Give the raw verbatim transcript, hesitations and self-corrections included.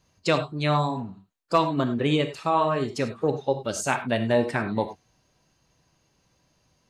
chọc nhom con mình ria thôi chấm phục hộp và sạc đến nơi khẳng mục